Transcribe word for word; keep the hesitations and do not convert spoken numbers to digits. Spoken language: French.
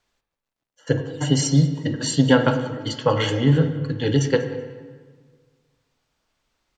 Cette prophétie fait aussi bien partie de l'histoire juive que de l'eschaton.